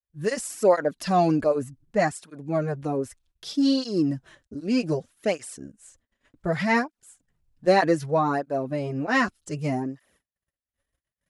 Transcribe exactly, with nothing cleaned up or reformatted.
This sort of tone goes best with one of those keen legal faces. Perhaps that is why Belvane laughed again.